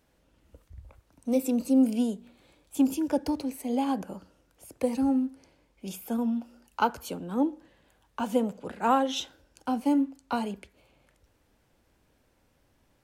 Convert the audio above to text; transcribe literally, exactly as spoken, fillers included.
Ne simțim vii, simțim că totul se leagă. Sperăm, visăm, acționăm, avem curaj, avem aripi.